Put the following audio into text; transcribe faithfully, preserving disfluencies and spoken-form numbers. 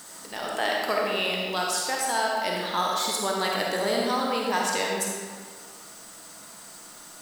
know that Courtney loves to dress up, and she's won like a billion Halloween costumes.